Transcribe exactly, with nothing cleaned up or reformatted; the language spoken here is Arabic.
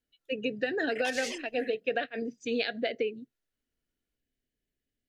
جدًا، هاجرّب حاجة زي كده، حمستيني أبدأ تاني.